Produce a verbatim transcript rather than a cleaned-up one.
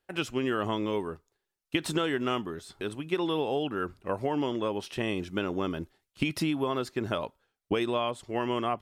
not just when you're hungover. Get to know your numbers. As we get a little older, our hormone levels change, men and women. K T Wellness can help. Weight loss, hormone optimization,